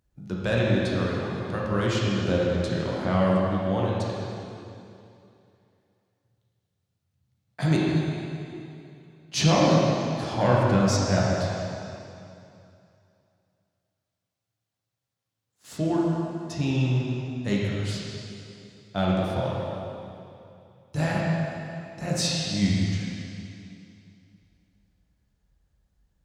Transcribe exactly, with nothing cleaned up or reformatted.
the bedding material, the preparation of the bedding material, however we wanted to. I mean, Charlie carved us out fourteen acres out of the farm. That, that's huge.